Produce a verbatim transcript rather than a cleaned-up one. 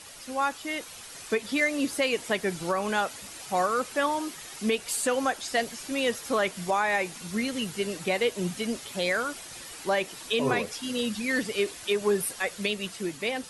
to watch it, but hearing you say it's like a grown-up horror film makes so much sense to me as to like why I really didn't get it and didn't care. Like in oh. my teenage years, it it was maybe too advanced